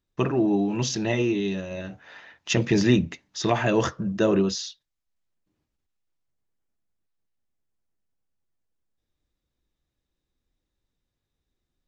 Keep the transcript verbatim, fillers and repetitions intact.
سوبر ونص النهائي تشامبيونز ليج. صلاح واخد الدوري بس.